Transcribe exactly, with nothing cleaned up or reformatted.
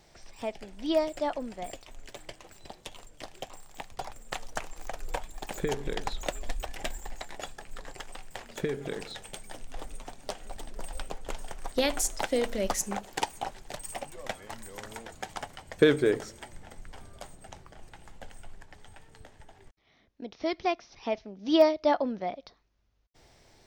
helfen wir der Umwelt. P-Plex. P-Plex. Jetzt P-Plexen. P-Plex. Mit P-Plex helfen wir der Umwelt.